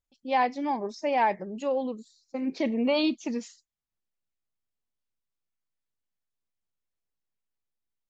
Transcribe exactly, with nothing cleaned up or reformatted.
İhtiyacın olursa yardımcı oluruz. Senin kedini de eğitiriz.